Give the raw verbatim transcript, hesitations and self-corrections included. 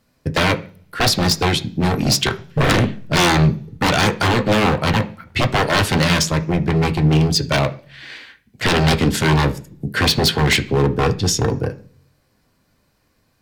Without Christmas, there's no Easter. Right. Um, but I, I don't know. I don't. People often ask, like we've been making memes about, kind of making fun of Christmas worship a little bit, just a little bit.